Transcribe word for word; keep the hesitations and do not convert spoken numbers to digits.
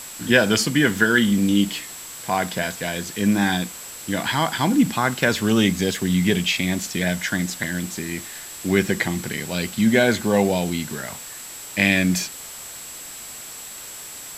Yeah, this will be a very unique podcast, guys, in that, you know, how, how many podcasts really exist where you get a chance to have transparency with a company? Like, you guys grow while we grow. And